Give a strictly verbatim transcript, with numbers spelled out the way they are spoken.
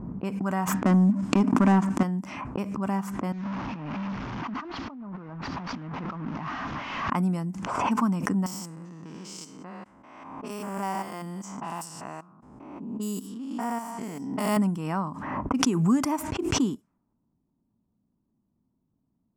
it would have been, it would have been, it would have been. 한 삼십 번 정도 연습하시면 될 겁니다. 아니면 세 번에 끝나. 이 라는 게요. 특히 would have pp